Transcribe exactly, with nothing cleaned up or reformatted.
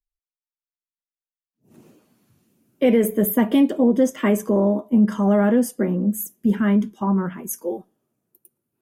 It is the second oldest high school in Colorado Springs, behind Palmer High School.